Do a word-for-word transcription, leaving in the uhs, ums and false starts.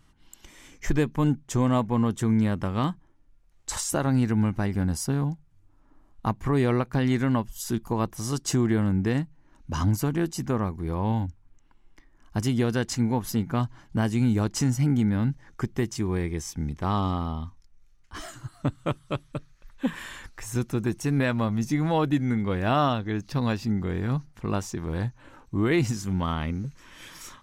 휴대폰 전화번호 정리하다가 첫사랑 이름을 발견했어요. 앞으로 연락할 일은 없을 것 같아서 지우려는데 망설여지더라고요. 아직 여자친구 없으니까 나중에 여친 생기면 그때 지워야겠습니다. 그래서 도대체 내 마음이 지금 어디 있는 거야? 그래서 청하신 거예요. 플라시보의 Where is mine?